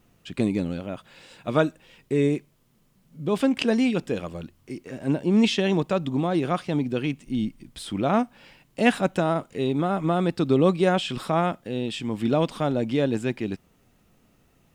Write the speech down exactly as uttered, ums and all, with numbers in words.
שכן הגענו לירח. אבל אה, באופן כללי יותר, אבל אם נשאר עם אותה דוגמה, היררכיה מגדרית היא פסולה, איך אתה, מה, מה המתודולוגיה שלך שמובילה אותך להגיע לזה כאלה?